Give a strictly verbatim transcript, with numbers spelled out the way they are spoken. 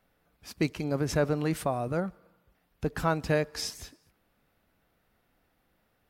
speaking of his heavenly Father. The context